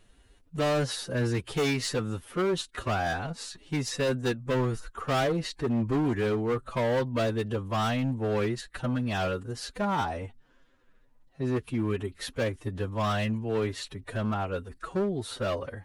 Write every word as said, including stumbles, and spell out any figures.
Thus, as a case of the first class, he said that both Christ and Buddha were called by the divine voice coming out of the sky, as if you would expect the divine voice to come out of the coal cellar.